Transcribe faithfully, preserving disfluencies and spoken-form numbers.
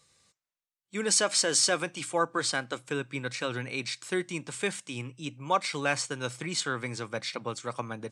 UNICEF says seventy-four percent of Filipino children aged thirteen to fifteen eat much less than the three servings of vegetables recommended